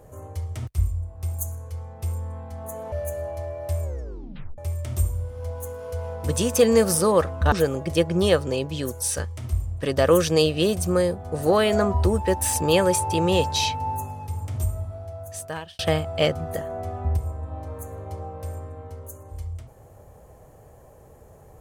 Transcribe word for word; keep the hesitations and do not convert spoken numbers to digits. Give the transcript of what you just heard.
Бдительный взор кажен, где гневные бьются. Придорожные ведьмы воинам тупят смелость и меч. Старшая Эдда.